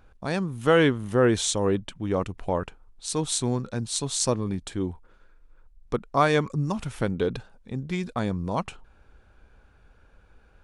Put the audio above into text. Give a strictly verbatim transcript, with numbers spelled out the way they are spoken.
I am very, very sorry we are to part, so soon and so suddenly too. But I am not offended. Indeed I am not.